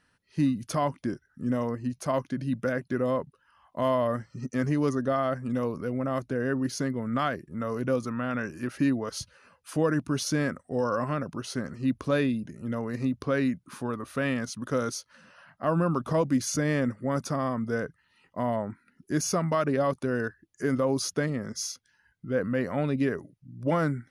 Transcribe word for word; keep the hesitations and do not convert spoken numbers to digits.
he talked it, you know, he talked it, he backed it up. Uh, and he was a guy, you know, that went out there every single night. You know, it doesn't matter if he was forty percent or one hundred percent. He played, you know, and he played for the fans, because I remember Kobe saying one time that um, it's somebody out there in those stands that may only get one